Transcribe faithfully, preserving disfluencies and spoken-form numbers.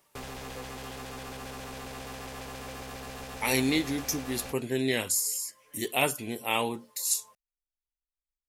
I need you to be spontaneous. He asked me out.